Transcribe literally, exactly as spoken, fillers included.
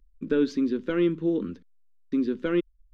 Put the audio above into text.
Those things are very important. Things are very